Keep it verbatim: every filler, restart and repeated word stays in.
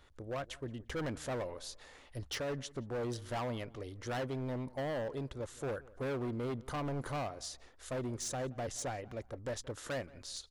The watch were determined fellows, and charged the boys valiantly, driving them all into the fort, where we made common cause, fighting side by side like the best of friends.